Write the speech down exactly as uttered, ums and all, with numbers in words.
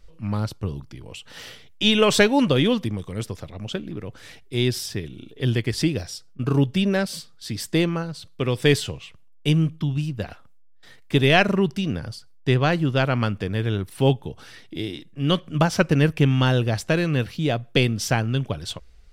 más productivos. Y lo segundo y último, y con esto cerramos el libro, es el, el de que sigas rutinas, sistemas, procesos en tu vida. Crear rutinas te va a ayudar a mantener el foco. Eh, no vas a tener que malgastar energía pensando en cuáles son.